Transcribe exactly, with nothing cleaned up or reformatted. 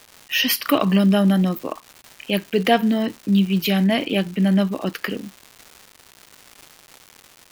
Wszystko oglądał na nowo, jakby dawno niewidziane, jakby na nowo odkrył.